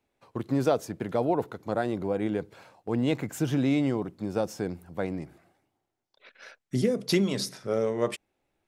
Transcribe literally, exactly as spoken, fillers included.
Рутинизации переговоров, как мы ранее говорили, о некой, к сожалению, рутинизации войны. Я оптимист. Вообще